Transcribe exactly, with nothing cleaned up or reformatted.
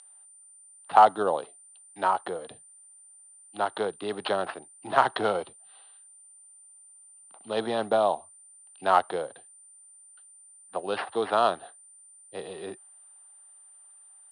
Todd Gurley, not good. Not good. David Johnson, not good. Le'Veon Bell, not good. The list goes on. It, it,